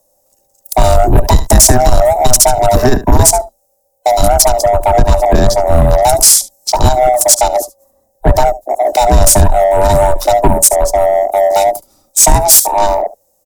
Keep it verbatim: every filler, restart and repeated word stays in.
Service